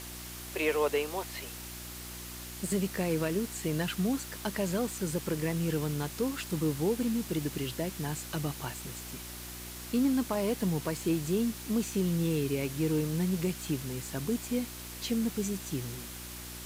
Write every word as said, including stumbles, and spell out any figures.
Природа эмоций. За века эволюции наш мозг оказался запрограммирован на то, чтобы вовремя предупреждать нас об опасности. Именно поэтому по сей день мы сильнее реагируем на негативные события, чем на позитивные.